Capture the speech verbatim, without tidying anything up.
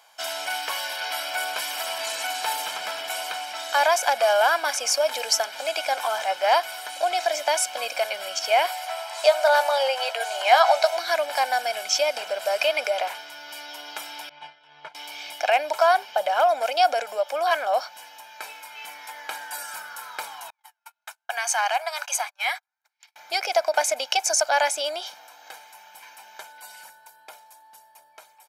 Aras adalah mahasiswa jurusan Pendidikan Olahraga Universitas Pendidikan Indonesia yang telah mengelilingi dunia untuk mengharumkan nama Indonesia di berbagai negara. Keren bukan? Padahal umurnya baru dua puluhan loh. Penasaran dengan kisahnya? Yuk kita kupas sedikit sosok Aras ini.